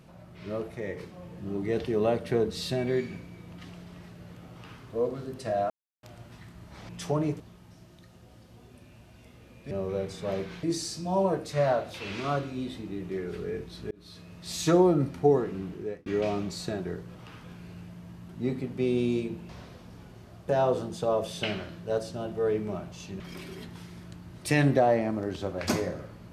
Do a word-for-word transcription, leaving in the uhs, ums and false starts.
Okay, we'll get the electrode centered over the tap. twenty. You know, that's like, these smaller taps are not easy to do. It's, it's so important that you're on center. You could be thousandths off center. That's not very much. You know, ten diameters of a hair.